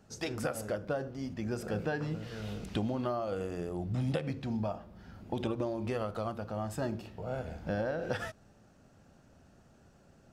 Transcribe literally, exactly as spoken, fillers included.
Texas Katadi, Texas Katadi, tout le monde au Bunda Bitumba, au Toloban en guerre à quarante à quarante-cinq. Ouais.